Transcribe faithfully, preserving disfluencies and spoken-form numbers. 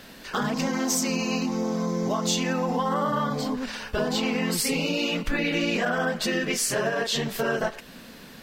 I can see what you want, but you seem pretty young to be searching for that